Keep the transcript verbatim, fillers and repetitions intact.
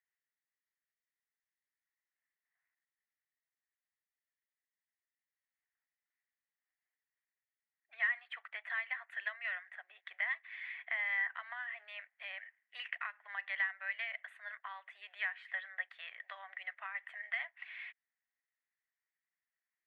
Yani çok detaylı hatırlamıyorum tabii ki de. Eee, ama hani eee, ilk aklıma gelen böyle sanırım altı yedi yaşlarındaki doğum günü partimde.